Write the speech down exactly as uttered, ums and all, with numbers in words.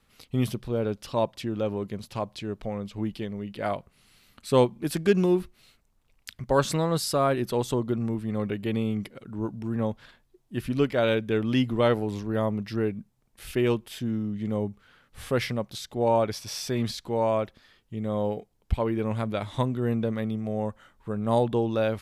He needs to play at a top tier level against top tier opponents week in, week out. So it's a good move. Barcelona's side, it's also a good move. You know, they're getting, you know, if you look at it, their league rivals, Real Madrid, failed to, you know, freshen up the squad. It's the same squad. You know, probably they don't have that hunger in them anymore. Ronaldo left.